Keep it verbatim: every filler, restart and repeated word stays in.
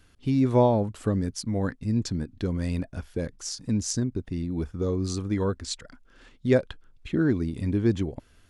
He evolved from its more intimate domain effects in sympathy with those of the orchestra, yet purely individual.